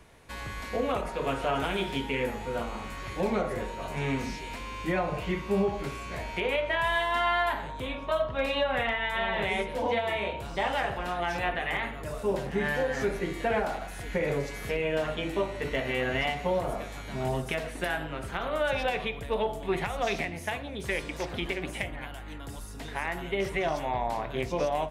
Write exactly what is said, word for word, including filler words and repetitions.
音楽とかさ、何聴いてるの普段？音楽ですか？うん。いやもうヒップホップっすね。出たー、ヒップホップいいよねー、めっちゃいい。だからこの髪型ね。そう、ヒップホップって言ったらフェード。フェード、ヒップホップって言ったらフェードね。そうなんです。もうお客さんのさんわりはヒップホップ、さんわりがね、さんにんにひとりがヒップホップ聴いてるみたいな感じですよ、もうヒップホップ。